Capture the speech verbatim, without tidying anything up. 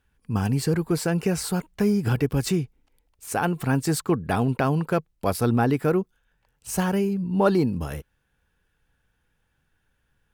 मानिसहरूको सङ्ख्या स्वात्तै घटेपछि San Francisco डाउनटाउनका पसल मालिकहरू साह्रै मलिन भए।